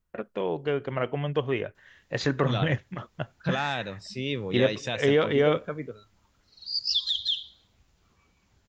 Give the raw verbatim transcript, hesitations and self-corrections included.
muerto que, que me la como en dos días. Es el Claro, problema. claro, sí, Y voy ahí se después hace ellos, poquito los ellos, capítulos.